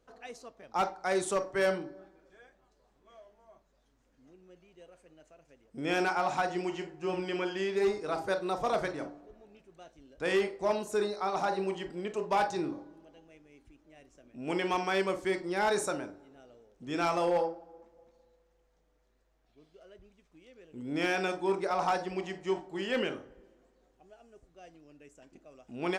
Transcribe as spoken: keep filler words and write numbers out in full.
ak ay soppeem ak ay soppeem mun ma lii de rafet na fa rafet yam nee na alxaaji Mujib Joom ni ma lii de rafet na fa rafet yam tey comme sëriñ alxaaji Mujib nitu baatin la mu ni ma may ma feek ñaari semaine dinaa la woo nee na góor gi alxaaji Mujib Jóob ku yéeme la mu ne